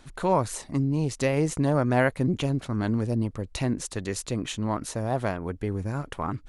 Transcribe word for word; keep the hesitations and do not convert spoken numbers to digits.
Of course, in these days no American gentleman with any pretence to distinction whatsoever would be without one.